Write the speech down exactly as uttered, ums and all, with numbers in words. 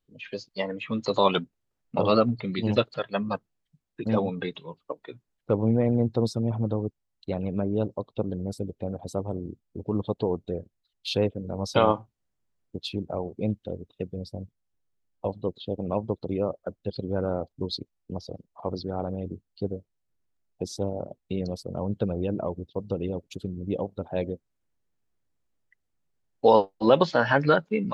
مش بس يعني مش وانت طالب. الموضوع طب. ده ممكن بيزيد مم. اكتر لما مم. تكون بيت واسره وكده. طب بما ان انت مثلا يا احمد، هو يعني ميال اكتر للناس اللي بتعمل حسابها ل- لكل خطوه قدام، شايف ان مثلا اه. بتشيل، او انت بتحب مثلا افضل، شايف ان افضل طريقه ادخر بيها على فلوسي مثلا، احافظ بيها على مالي كده، تحسها ايه مثلا؟ او انت ميال او بتفضل ايه، او بتشوف ان دي افضل حاجه؟ والله بص انا لحد دلوقتي